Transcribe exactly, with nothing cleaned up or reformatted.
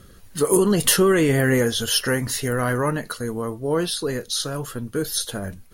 The only Tory areas of strength here ironically were Worsley itself and Boothstown.